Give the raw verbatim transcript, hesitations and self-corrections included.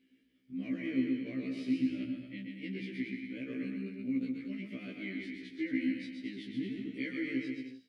Mario Barlasina, an industry veteran with more than twenty-five years experience, is new areas